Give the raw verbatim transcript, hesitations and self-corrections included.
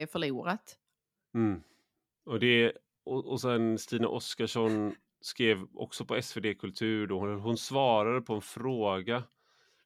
är förlorat. Mm. Och, det, och, och sen Stina Oskarsson skrev också på S V D Kultur då, hon, hon svarade på en fråga